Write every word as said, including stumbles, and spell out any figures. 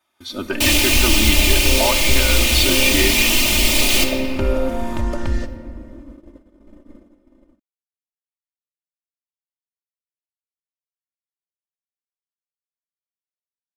of the Intercollegiate Podcast Association.